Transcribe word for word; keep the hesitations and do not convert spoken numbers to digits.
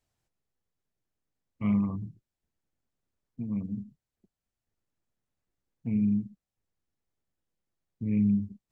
Ừ. Ừ. Ừ. Ừ.